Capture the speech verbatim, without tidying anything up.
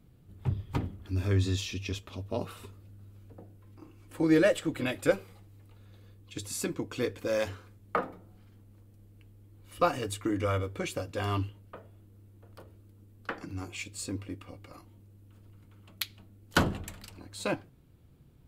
and the hoses should just pop off. For the electrical connector, just a simple clip there, flathead screwdriver, push that down, and that should simply pop out, like so.